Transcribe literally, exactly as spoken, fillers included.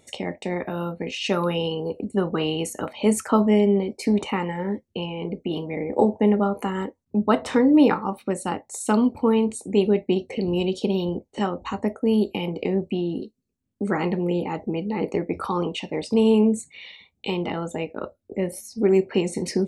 character of showing the ways of his coven to Tana and being very open about that. What turned me off was at some points they would be communicating telepathically and it would be randomly at midnight they would be calling each other's names, and I was like, oh, this really plays into